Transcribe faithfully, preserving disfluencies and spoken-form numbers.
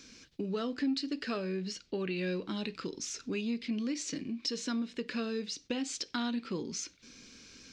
Welcome to the Cove's audio articles, where you can listen to some of the Cove's best articles.